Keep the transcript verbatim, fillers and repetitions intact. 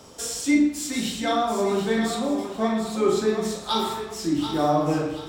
siebzig Jahre und wenn es hochkommt, so sind es achtzig Jahre.